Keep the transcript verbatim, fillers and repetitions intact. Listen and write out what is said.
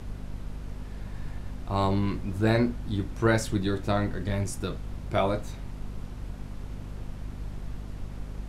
Um, then you press with your tongue against the palate.